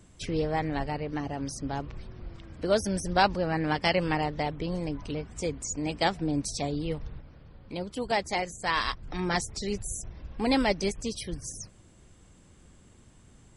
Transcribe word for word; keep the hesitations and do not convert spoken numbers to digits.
yevanhu vakaremara muzimbabwe, because muzimbabwe vanhu vakaremara they are being neglected negovernment chaiyo. Nekuti ukatarisa mumastreets mune madestitutes.